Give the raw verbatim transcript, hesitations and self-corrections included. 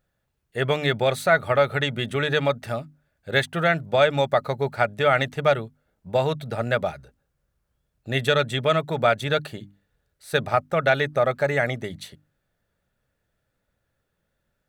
ଏବଂ ଏ ବର୍ଷା ଘଡ଼ଘଡ଼ି ବିଜୁଳିରେ ମଧ୍ୟ ରେଷ୍ଟୁରାଣ୍ଟ ବୟ ମୋ ପାଖକୁ ଖାଦ୍ୟ ଆଣିଥିବାରୁ ବହୁତ ଧନ୍ୟବାଦ । ନିଜର ଜୀବନକୁ ବାଜିରଖି ସେ ଭାତ ଡାଲି ତରକାରୀ ଆଣି ଦେଇଛି ।